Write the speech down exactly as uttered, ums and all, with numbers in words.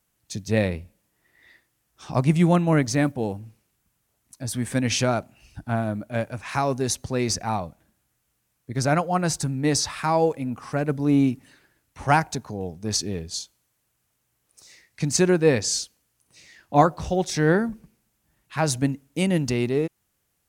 today. I'll give you one more example as we finish up um, of how this plays out, because I don't want us to miss how incredibly practical this is. Consider this. Our culture has been inundated